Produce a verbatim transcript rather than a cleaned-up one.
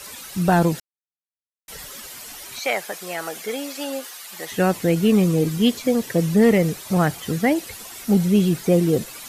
Баров. Шефът няма грижи, защото един енергичен, кадърен млад човек му движи целият